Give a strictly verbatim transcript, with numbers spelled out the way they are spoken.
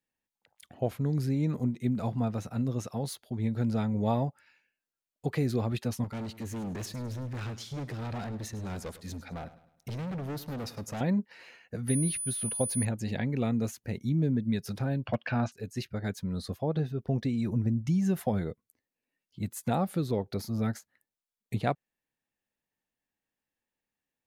Hoffnung sehen und eben auch mal was anderes ausprobieren können, sagen, wow, okay, so habe ich das noch gar nicht gesehen. Deswegen sind wir halt hier gerade ein bisschen leise auf diesem Kanal. Ich denke, du wirst mir das verzeihen. Wenn nicht, bist du trotzdem herzlich eingeladen, das per E-Mail mit mir zu teilen. podcast at sichtbarkeits Bindestrich soforthilfe punkt de. Und wenn diese Folge jetzt dafür sorgt, dass du sagst, ich habe